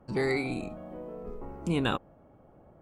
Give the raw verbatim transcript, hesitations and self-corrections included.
very, you know,